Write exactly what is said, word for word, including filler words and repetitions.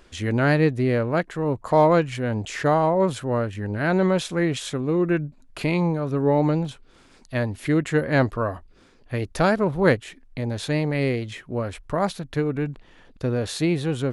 united the Electoral College, and Charles was unanimously saluted King of the Romans and future Emperor, a title which, in the same age, was prostituted to the Caesars of